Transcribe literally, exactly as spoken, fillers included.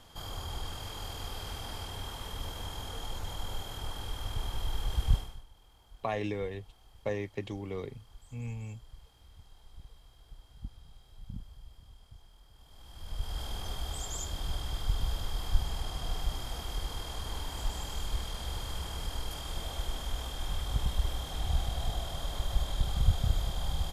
ไปเลยไปไปดูเลยอืม